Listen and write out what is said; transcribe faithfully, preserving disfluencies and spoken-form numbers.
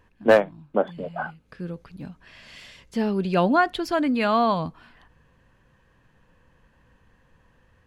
네, 어, 맞습니다. 네, 그렇군요. 자, 우리 영화초선은요.